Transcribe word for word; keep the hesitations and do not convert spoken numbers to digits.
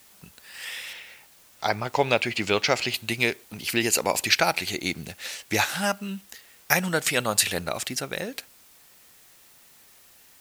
Einmal kommen natürlich die wirtschaftlichen Dinge, und ich will jetzt aber auf die staatliche Ebene. Wir haben hundertvierundneunzig Länder auf dieser Welt.